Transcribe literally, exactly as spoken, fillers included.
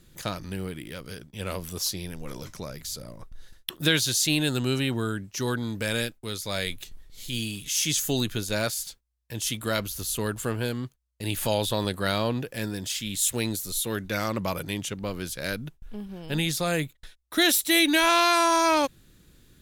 continuity of it, you know, of the scene and what it looked like. So there's a scene in the movie where Jordan Bennett was like, he, she's fully possessed and she grabs the sword from him and he falls on the ground and then she swings the sword down about an inch above his head. Mm-hmm. And he's like, Christy, no!